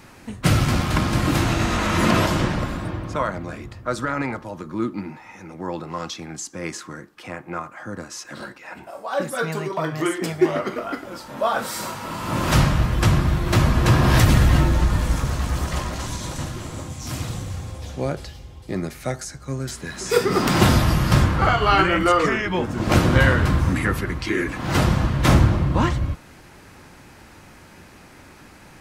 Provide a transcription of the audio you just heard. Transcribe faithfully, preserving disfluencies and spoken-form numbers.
Sorry I'm late. I was rounding up all the gluten in the world and launching into space where it can't not hurt us ever again. Why is that talking like gluten? That's fun. What in the fuxicle is this? That line alone. Cable. I'm here for the kid. What?